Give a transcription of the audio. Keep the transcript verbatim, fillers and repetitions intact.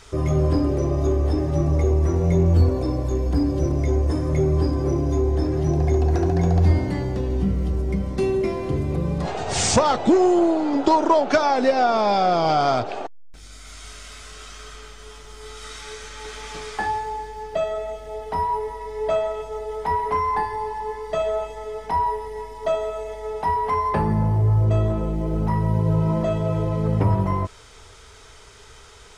Facundo Roncalha.